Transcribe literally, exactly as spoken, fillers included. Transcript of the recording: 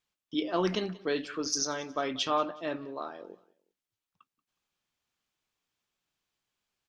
The elegant bridge was designed by John M. Lyall.